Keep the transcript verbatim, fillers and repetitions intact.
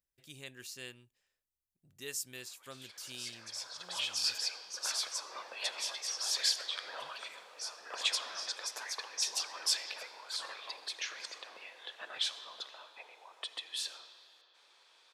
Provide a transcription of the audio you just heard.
Ricky Henderson dismissed from the team.